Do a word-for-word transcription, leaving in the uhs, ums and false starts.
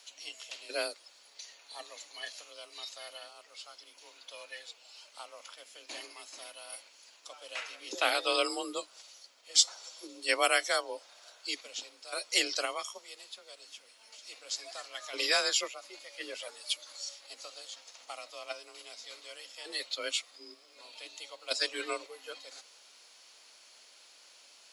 en general, a los maestros de Almazara, a los agricultores, a los jefes de Almazara, cooperativistas, a todo el mundo, es llevar a cabo y presentar el trabajo bien hecho que han hecho ellos y presentar la calidad de esos aceites que ellos han hecho. Entonces, para toda la denominación de origen, esto es un auténtico placer y un orgullo tener.